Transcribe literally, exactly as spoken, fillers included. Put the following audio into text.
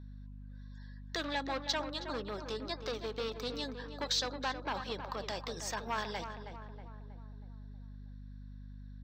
Từng là một trong những người nổi tiếng nhất tê vê bê, thế nhưng cuộc sống bán bảo hiểm của tài tử xa hoa lại